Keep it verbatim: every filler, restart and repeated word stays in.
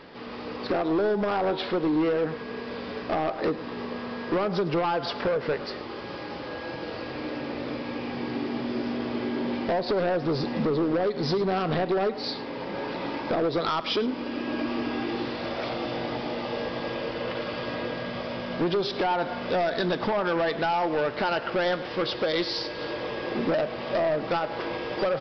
It's got low mileage for the year. Uh, it runs and drives perfect. Also has the, the white xenon headlights. That was an option. We just got it uh, in the corner right now. We're kind of cramped for space. We've got, uh, got quite a